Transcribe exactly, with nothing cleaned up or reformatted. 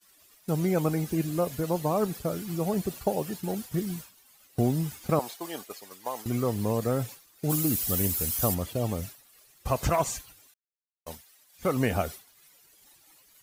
Jag menar inte illa, det var varmt här. Jag har inte tagit någonting. Hon framstod inte som en manlig lönnmördare. Hon liknade inte en kammartjänare. Patrask! Följ med här.